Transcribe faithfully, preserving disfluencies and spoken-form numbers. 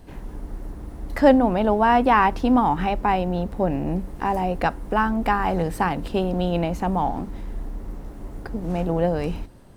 คือหนูไม่รู้ว่ายาที่หมอให้ไปมีผลอะไรกับร่างกายหรือสารเคมีในสมองคือไม่รู้เลย